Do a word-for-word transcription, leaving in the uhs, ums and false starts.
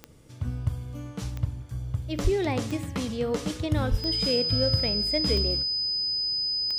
If you like this video, you can also share to your friends and relatives.